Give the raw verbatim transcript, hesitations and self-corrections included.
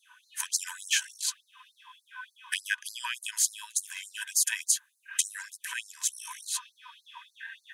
considerations. Many of the items used in the United States during the Chinese wars